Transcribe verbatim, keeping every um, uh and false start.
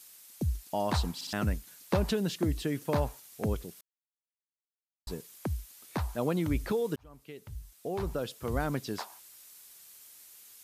Awesome sounding. Don't turn the screw too far or it'll it. Now when you record the drum kit, all of those parameters